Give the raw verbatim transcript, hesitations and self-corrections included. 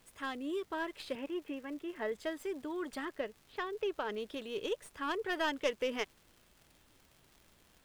स्थानीय पार्क शहरी जीवन की हलचल से दूर जाकर शांति पाने के लिए एक स्थान प्रदान करते हैं।